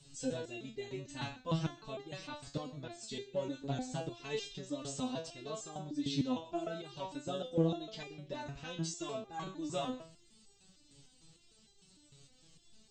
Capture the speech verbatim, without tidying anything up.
صدازنی در این طرح با همکاری هفتاد مسجد بالغ بر صد و هشت هزار ساعت کلاس آموزشی را برای حافظان قرآن کریم در پنج سال برگزار